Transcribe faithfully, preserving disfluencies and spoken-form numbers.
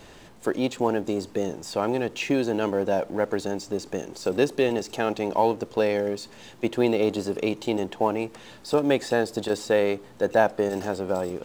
for each one of these bins. So I'm going to choose a number that represents this bin. So this bin is counting all of the players between the ages of eighteen and twenty, so it makes sense to just say that that bin has a value